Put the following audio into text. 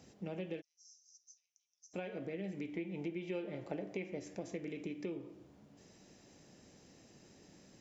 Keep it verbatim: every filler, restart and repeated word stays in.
In order to strike a balance between individual and collective responsibility too.